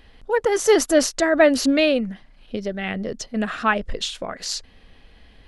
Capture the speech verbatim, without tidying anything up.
"What does this disturbance mean?" he demanded in a high-pitched voice.